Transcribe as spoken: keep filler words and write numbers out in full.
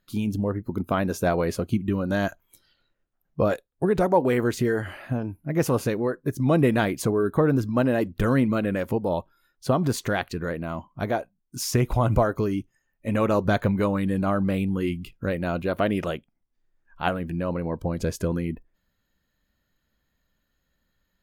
rankings. More people can find us that way, so I'll keep doing that. But we're going to talk about waivers here. And I guess I'll say we're it's Monday night, so we're recording this Monday night during Monday Night Football. So I'm distracted right now. I got Saquon Barkley and Odell Beckham going in our main league right now, Jeff. I need like, I don't even know how many more points I still need.